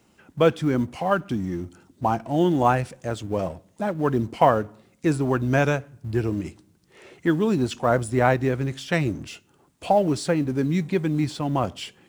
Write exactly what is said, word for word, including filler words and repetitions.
but to impart to you my own life as well. That word impart is the word metadidomi. It really describes the idea of an exchange. Paul was saying to them, you've given me so much.